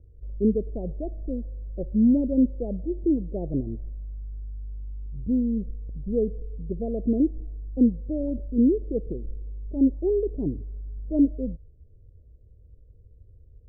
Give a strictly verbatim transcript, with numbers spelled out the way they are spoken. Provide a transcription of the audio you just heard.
in the trajectory of modern traditional governance. These great developments and bold initiatives can only come from a